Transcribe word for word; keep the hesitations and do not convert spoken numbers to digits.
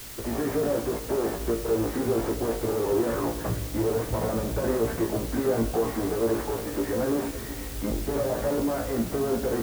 dieciséis horas después de producido el secuestro del gobierno y de los parlamentarios que cumplían con sus deberes constitucionales, impera la calma en todo el territorio.